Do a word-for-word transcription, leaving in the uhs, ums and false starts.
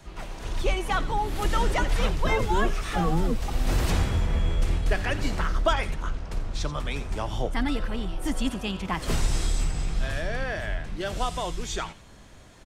天下功夫都将尽归我手。得赶紧打败他！什么没影妖后，咱们也可以自己组建一支大军。哎，眼花爆竹小